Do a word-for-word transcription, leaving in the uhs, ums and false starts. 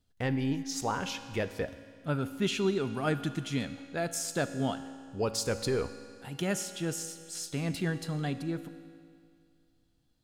me slash getfit. I've officially arrived at the gym. That's step one. What's step two? I guess just stand here until an idea for...